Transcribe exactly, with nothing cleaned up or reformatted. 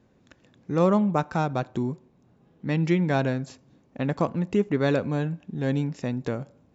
Lorong Bakar Batu Mandarin Gardens and The Cognitive Development Learning Centre